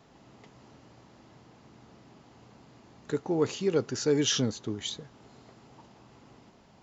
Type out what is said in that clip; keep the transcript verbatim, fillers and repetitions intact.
какого хера ты совершенствуешься